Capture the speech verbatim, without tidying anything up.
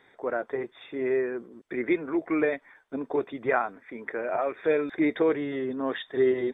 scorateci privind lucrurile în cotidian, fiindcă altfel scriitorii noștri